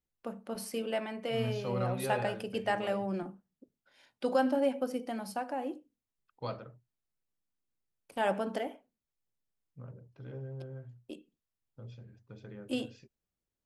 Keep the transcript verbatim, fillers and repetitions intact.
Pues Me posiblemente sobra a un día Osaka hay que delante, quitarle igual. uno. ¿Tú cuántos días pusiste en Osaka ahí? Cuatro. Claro, pon tres. Vale, tres. Y, No sé, esto sería tres, y sí.